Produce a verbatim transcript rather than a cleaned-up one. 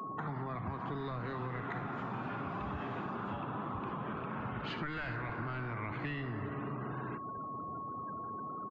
ورحمة الله وبركاته. بسم الله الرحمن الرحيم.